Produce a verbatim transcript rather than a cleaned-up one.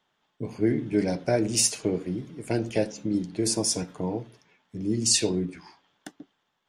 Rue de la Balistrerie, vingt-quatre mille deux cent cinquante L'Isle-sur-le-Doubs